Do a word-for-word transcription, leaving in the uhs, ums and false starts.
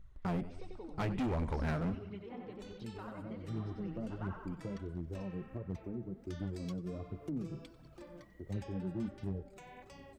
I, I do, Uncle Adam. We decided to try to resolve it publicly, which we do whenever opportunity. I'd like to introduce the